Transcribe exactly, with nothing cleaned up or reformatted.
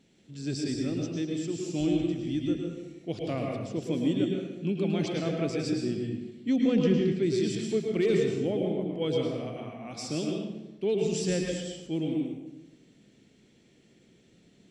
de dezesseis anos, teve seu sonho de vida cortado. Sua família nunca mais terá a presença dele. E o bandido que fez isso, que foi preso logo após a, a, a ação, todos os sete foram